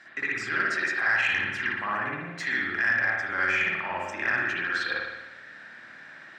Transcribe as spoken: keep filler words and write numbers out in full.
It exerts its action through binding to and activation of the antigen receptor.